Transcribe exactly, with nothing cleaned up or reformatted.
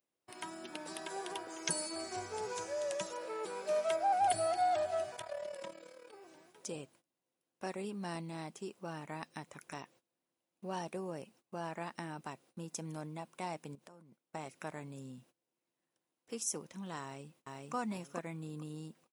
เจ็ดปริมาณาธิวาระอัฏฐกะว่าด้วยวาระอาบัติมีจำนวนนับได้เป็นต้นแปดกรณีภิกษุทั้งหลายก็ในกรณีนี้